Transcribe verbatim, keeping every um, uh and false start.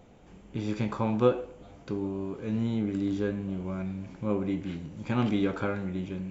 if you can convert to any religion you want what would it be it cannot be your current religion